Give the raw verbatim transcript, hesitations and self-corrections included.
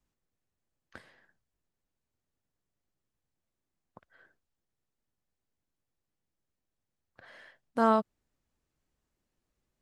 나